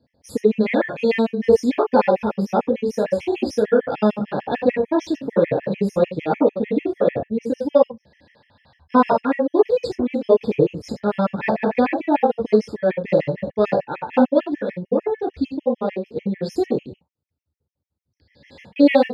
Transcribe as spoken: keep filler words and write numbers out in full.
sitting there, and this young guy comes up and he says, hey, sir, um, I, I have a question for you. And he's like, yeah, what can I do for you? And he says, well, uh, I'm looking to relocate. Um, I, I've got to get out of the place where I've been, but I, I'm wondering, what are the people like in your city? And